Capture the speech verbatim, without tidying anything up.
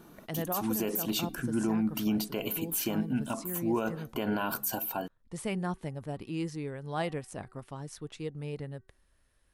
Die zusätzliche Kühlung dient der effizienten Abfuhr der Nachzerfall. To say nothing of that easier and lighter sacrifice which he had made in a